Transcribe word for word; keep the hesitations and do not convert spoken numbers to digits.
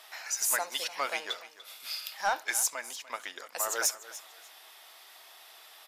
Es ist mal nicht Maria. Huh? Es ist mal nicht Maria. Normalerweise.